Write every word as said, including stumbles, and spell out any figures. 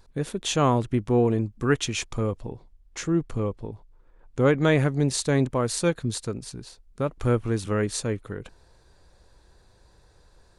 If a child be born in British purple, true purple, though it may have been stained by circumstances, that purple is very sacred.